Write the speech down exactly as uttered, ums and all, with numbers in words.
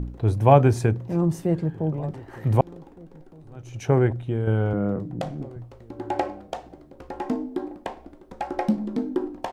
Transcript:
To je dvadeset... Imam svijetli pogled. Dva... Znači čovjek je...